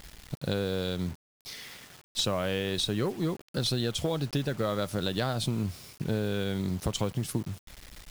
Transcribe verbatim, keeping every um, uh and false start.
Øh, så, øh, så jo, jo. Altså, jeg tror, det er det, der gør i hvert fald, at jeg er sådan øh, fortrøstningsfuld.